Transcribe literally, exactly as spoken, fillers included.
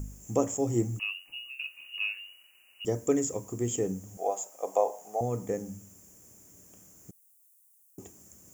But for him, Japanese occupation was about more than